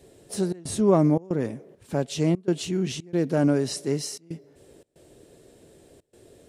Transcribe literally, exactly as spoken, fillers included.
del suo amore, facendoci uscire da noi stessi